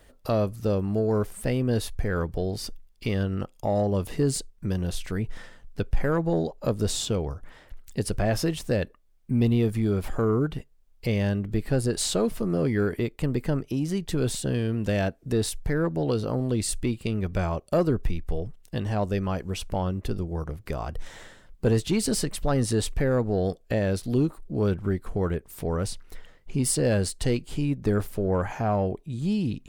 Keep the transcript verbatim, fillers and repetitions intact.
of the more famous parables in all of his ministry, the parable of the sower. It's a passage that many of you have heard, and because it's so familiar, it can become easy to assume that this parable is only speaking about other people and how they might respond to the Word of God. But as Jesus explains this parable as Luke would record it for us, he says, "Take heed therefore how ye